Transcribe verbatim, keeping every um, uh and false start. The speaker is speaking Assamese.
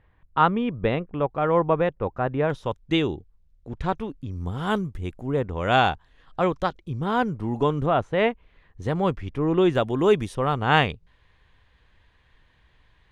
আমি বেংক লকাৰৰ বাবে টকা দিয়াৰ সত্ত্বেও কোঠাটো ইমান ভেঁকুৰে ধৰা আৰু তাত ইমান দুৰ্গন্ধ আছে যে মই ভিতৰলৈ যাবলৈ বিচৰা নাই।